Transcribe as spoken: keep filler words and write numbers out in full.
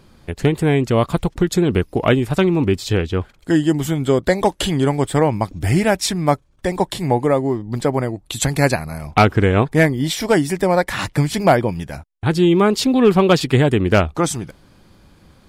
이십구제와 카톡 풀친을 맺고 아니 사장님은 맺으셔야죠. 그 이게 무슨 저 땡거킹 이런 것처럼 막 매일 아침 막 땡거킹 먹으라고 문자 보내고 귀찮게 하지 않아요. 아 그래요? 그냥 이슈가 있을 때마다 가끔씩 말 겁니다. 하지만 친구를 성가시게 해야 됩니다. 그렇습니다.